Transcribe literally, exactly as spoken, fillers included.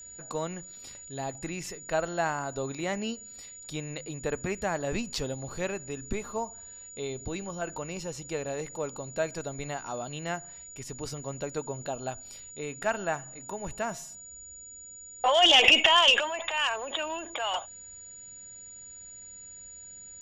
con la actriz Carla Dogliani, quien interpreta a la Bicho, la mujer del Pejo. Eh, pudimos dar con ella, así que agradezco el contacto también a, a Vanina, que se puso en contacto con Carla. Eh, Carla, ¿cómo estás? Hola, ¿qué tal? ¿Cómo estás? Mucho gusto.